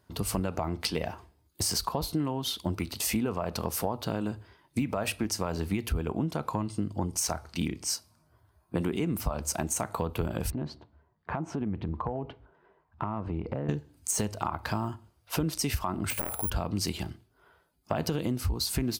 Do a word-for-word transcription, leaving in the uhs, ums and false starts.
von der Bank Claire. Es ist kostenlos und bietet viele weitere Vorteile, wie beispielsweise virtuelle Unterkonten und Zack-Deals. Wenn du ebenfalls ein Zack-Konto eröffnest, kannst du dir mit dem Code A W L Z A K fünfzig Franken Startguthaben sichern. Weitere Infos findest